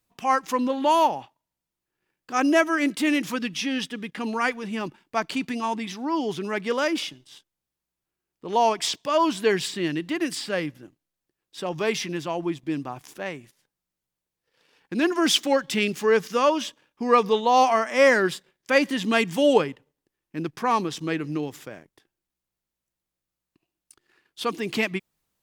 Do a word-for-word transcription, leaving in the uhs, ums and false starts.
apart from the law. God never intended for the Jews to become right with Him by keeping all these rules and regulations. The law exposed their sin. It didn't save them. Salvation has always been by faith. And then verse fourteen, for if those who are of the law are heirs, faith is made void, and the promise made of no effect. Something can't be